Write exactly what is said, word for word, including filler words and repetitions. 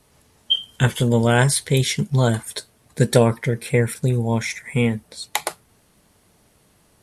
After the last patient left, the doctor carefully washed her hands.